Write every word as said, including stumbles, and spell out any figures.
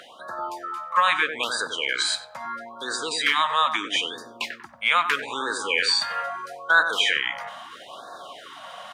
Private messages. Is this Yamaguchi? Yakan, who is this? Attaché.